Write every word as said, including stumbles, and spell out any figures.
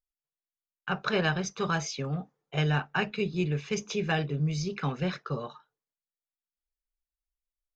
Après la Restauration, elle a accueilli le Festival de musique en Vercors.